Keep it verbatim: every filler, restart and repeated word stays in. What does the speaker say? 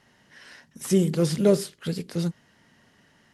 Sí, los, los proyectos son